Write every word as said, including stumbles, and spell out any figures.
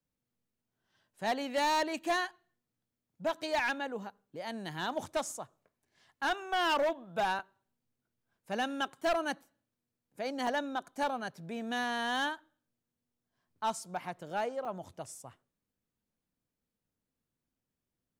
فلذلك بقي عملها لأنها مختصة. أما رب فلما اقترنت فإنها لما اقترنت بما أصبحت غير مختصة.